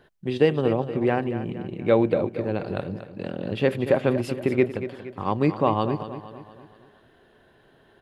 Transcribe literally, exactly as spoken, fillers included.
مش دايما العمق بيعني جودة او كده، لا لا. انا شايف ان في افلام دي سي كتير جدا عميقة عميقة